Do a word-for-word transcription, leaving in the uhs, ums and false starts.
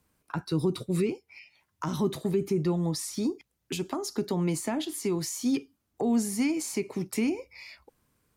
à te retrouver, à retrouver tes dons aussi. Je pense que ton message, c'est aussi oser s'écouter,